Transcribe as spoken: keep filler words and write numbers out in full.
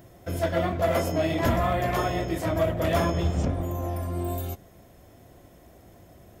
सकलं परस्मै नारायणायति समर्पयामि।